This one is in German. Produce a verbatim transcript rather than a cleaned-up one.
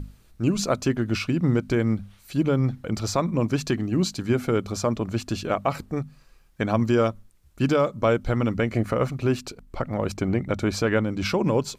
Newsartikel geschrieben mit den vielen interessanten und wichtigen News, die wir für interessant und wichtig erachten. Den haben wir wieder bei Permanent Banking veröffentlicht. Packen wir euch den Link natürlich sehr gerne in die Shownotes.